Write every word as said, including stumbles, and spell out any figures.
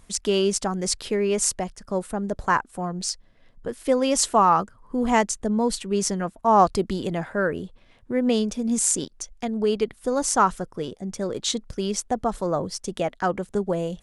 gazed on this curious spectacle from the platforms, but Phileas Fogg, who had the most reason of all to be in a hurry, remained in his seat and waited philosophically until it should please the buffaloes to get out of the way.